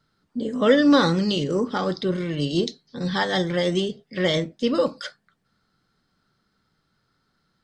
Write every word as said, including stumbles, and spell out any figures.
The old man knew how to read and had already read the book.